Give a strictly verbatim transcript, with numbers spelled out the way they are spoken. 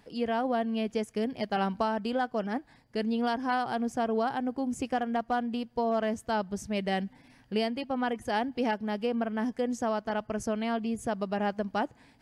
Irawan ngeceskeun eta lampah dilakonan keur nyinglar hal anu sarua anu kungsi karendapan di Polrestabes Medan. Lianti pemeriksaan pihak nage merenahkeun sawatara personel di sababaraha tempat